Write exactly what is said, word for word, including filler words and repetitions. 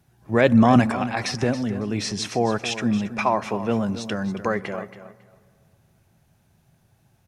Red Monica accidentally releases four extremely powerful villains during the breakout.